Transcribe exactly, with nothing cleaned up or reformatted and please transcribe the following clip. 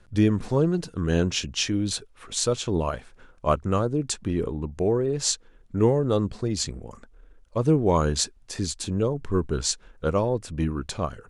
The employment a man should choose for such a life ought neither to be a laborious nor an unpleasing one. Otherwise 'tis to no purpose at all to be retired,